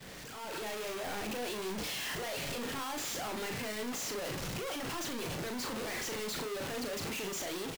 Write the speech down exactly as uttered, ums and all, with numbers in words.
Oh, yeah, yeah, yeah, I get what you mean. Like, in the past, um, my parents would, you know, in the past when you're in primary school, like secondary school, your parents would always push you to study.